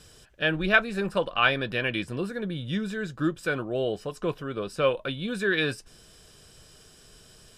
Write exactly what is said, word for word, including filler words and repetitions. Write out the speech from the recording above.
And we have these things called I A M identities, and those are going to be users, groups, and roles. So let's go through those. So a user is